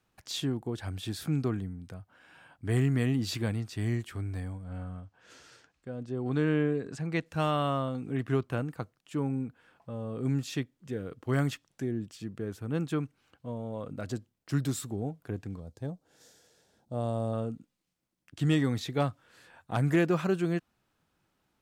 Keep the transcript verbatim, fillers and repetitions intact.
치우고 잠시 숨 돌립니다. 매일매일 이 시간이 제일 좋네요. 아, 그러니까 이제 오늘 삼계탕을 비롯한 각종 어, 음식, 이제 보양식들 집에서는 좀 어, 낮에 줄도 서고 그랬던 것 같아요. 어, 김혜경 씨가 안 그래도 하루 종일